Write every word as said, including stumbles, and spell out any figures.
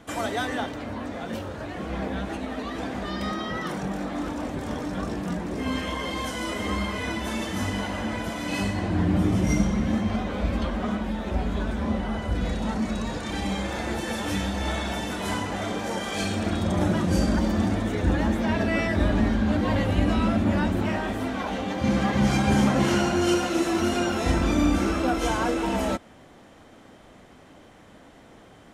Por allá, mira.